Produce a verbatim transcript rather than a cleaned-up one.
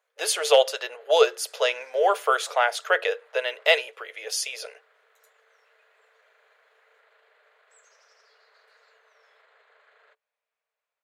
This resulted in Woods playing more first-class cricket than in any previous season.